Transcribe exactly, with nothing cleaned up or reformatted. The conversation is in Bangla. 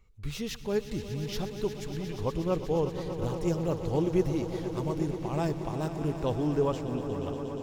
বিশেষ কয়েকটি হিংসাত্মক চুরির ঘটনার পর রাতে আমরা দল বেঁধে আমাদের পাড়ায় পালা করে টহল দেওয়া শুরু করলাম।